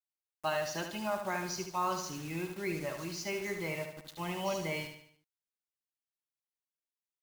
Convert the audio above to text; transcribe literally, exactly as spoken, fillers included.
By accepting our privacy policy, you agree that we save your data for twenty-one days